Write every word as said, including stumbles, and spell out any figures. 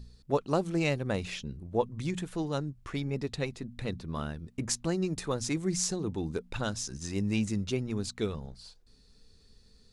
What lovely animation, what beautiful unpremeditated pantomime, explaining to us every syllable that passes in these ingenuous girls.